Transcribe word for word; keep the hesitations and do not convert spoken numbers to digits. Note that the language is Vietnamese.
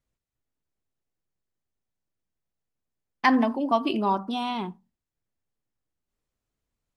Ăn nó cũng có vị ngọt nha.